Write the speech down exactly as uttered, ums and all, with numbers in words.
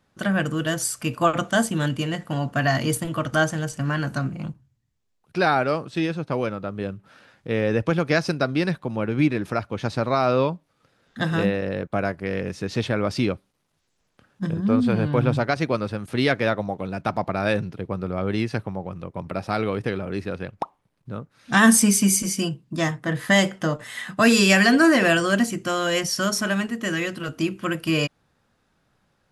otras verduras que cortas y mantienes como para y estén cortadas en la semana también. Claro, sí, eso está bueno también. Eh, después lo que hacen también es como hervir el frasco ya cerrado Ajá. eh, para que se selle al vacío. Entonces después lo Mm. sacás y cuando se enfría queda como con la tapa para adentro. Y cuando lo abrís es como cuando compras algo, viste que lo abrís y hace, ¿no? Ah, sí, sí, sí, sí, ya, perfecto. Oye, y hablando de verduras y todo eso, solamente te doy otro tip porque